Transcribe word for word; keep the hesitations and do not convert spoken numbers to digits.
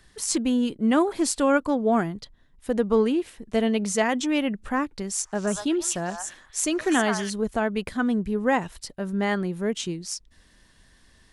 to be no historical warrant for the belief that an exaggerated practice of ahimsa synchronizes with our becoming bereft of manly virtues.